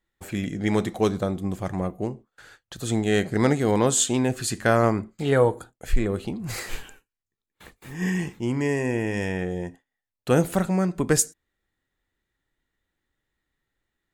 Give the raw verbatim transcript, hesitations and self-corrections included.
δημοτικότητα του φαρμάκου. Και το συγκεκριμένο γεγονός είναι φυσικά. Γεώκ. Φίλε, όχι. Είναι το έμφραγμα που είπε